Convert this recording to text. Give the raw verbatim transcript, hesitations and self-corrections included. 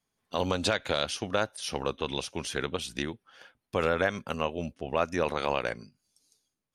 El menjar que ha sobrat, sobretot les conserves, diu, pararem en algun poblat i el regalarem.